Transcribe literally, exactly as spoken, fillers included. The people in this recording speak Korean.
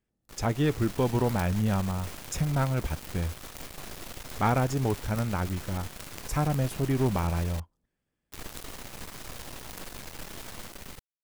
자기의 불법으로 말미암아 책망을 받되 말하지 못하는 나귀가 사람의 소리로 말하여